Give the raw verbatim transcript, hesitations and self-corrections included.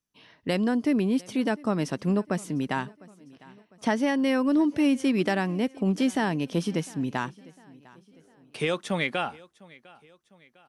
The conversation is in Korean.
렘넌트 미니스트리 닷컴에서 등록받습니다. 자세한 내용은 홈페이지 위다락넷 공지사항에 게시됐습니다. 개혁청회가